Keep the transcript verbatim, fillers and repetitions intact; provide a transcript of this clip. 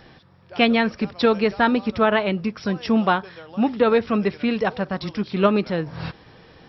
Kenyans Kipchoge, Sami Kitwara and Dickson Chumba moved away from the field after thirty-two kilometers.